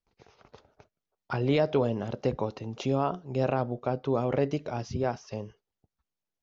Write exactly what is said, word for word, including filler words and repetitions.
Aliatuen arteko tentsioa gerra bukatu aurretik hasia zen.